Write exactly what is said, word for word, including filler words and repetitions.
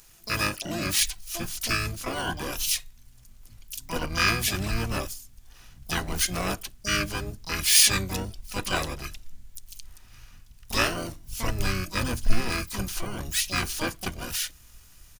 and at least fifteen fire deaths. But amazingly enough, there was not even a single fatality. Data from the N F P A confirms the effectiveness